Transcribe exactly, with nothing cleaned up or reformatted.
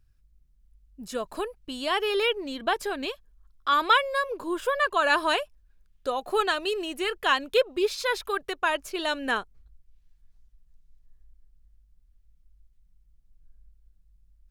যখন পি.আর.এল.এর নির্বাচনে আমার নাম ঘোষণা করা হয়, তখন আমি নিজের কানকে বিশ্বাস করতে পারছিলাম না!